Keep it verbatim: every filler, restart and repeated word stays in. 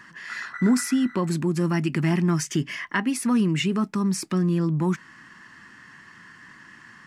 Musí povzbudzovať k vernosti, aby svojim životom splnil Boží